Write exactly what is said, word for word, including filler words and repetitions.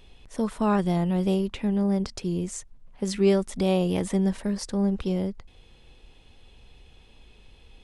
So far, then, are they eternal entities, as real today as in the first Olympiad.